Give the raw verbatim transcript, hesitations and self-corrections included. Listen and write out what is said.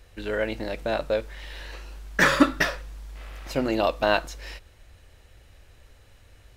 or anything like that, though. Certainly not bats.